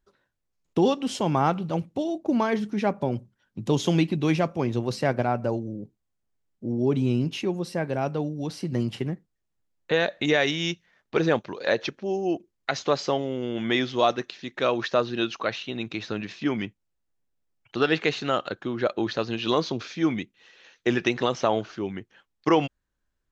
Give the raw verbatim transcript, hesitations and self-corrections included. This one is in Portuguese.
todo somado dá um pouco mais do que o Japão. Então são meio que dois Japões. Ou você agrada o, o Oriente ou você agrada o Ocidente, né? É, e aí, por exemplo, é tipo a situação meio zoada que fica os Estados Unidos com a China em questão de filme. Toda vez que a China, que o Ja- os Estados Unidos lança um filme, ele tem que lançar um filme pro